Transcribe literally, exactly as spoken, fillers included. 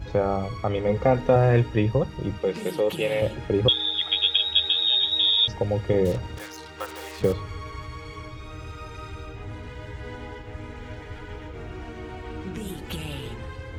O sea, a mí me encanta el frijol y pues eso tiene frijol. Es como que es súper delicioso.